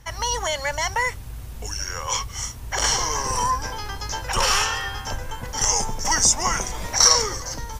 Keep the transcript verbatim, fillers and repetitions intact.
Me win, remember? Oh, yeah. No, please wait.